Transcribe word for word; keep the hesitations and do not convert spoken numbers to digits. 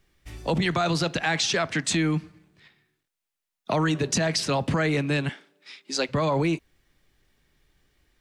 Open your Bibles up to Acts chapter two. I'll read the text and I'll pray, and then he's like, bro, are we...